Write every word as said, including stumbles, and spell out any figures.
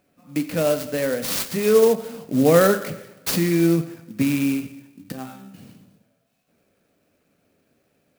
because there is still work to be done.